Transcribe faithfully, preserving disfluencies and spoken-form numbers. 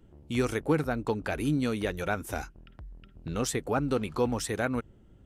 y os recuerdan con cariño y añoranza. No sé cuándo ni cómo será nuestro